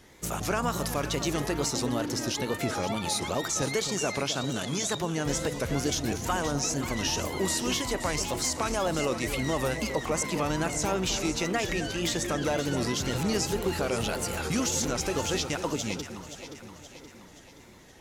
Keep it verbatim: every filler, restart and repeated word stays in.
W ramach otwarcia dziewiątego sezonu artystycznego Filharmonii Suwałk serdecznie zapraszamy na niezapomniany spektakl muzyczny Violence Symphony Show. Usłyszycie Państwo wspaniałe melodie filmowe i oklaskiwane na całym świecie najpiękniejsze standardy muzyczne w niezwykłych aranżacjach. Już trzynastego września o godzinie dziewiątej.